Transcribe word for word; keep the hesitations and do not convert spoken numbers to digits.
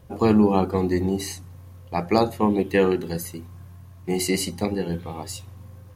Après l'ouragan Dennis, la plate-forme était redressée, nécessitant des réparations.